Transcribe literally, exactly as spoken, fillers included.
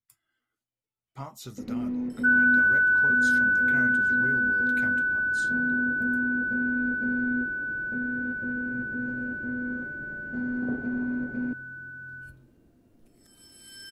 Parts of the dialogue are direct quotes from the characters' real-world counterparts.